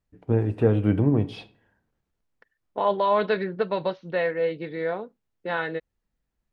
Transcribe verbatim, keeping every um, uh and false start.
Ve ihtiyacı duydun mu hiç? Vallahi orada bizde babası devreye giriyor. Yani